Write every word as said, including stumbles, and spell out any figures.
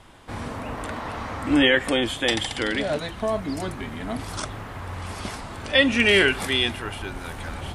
And the air clean's staying sturdy. Yeah, they probably would be, you know. Engineers be interested in that kind of stuff.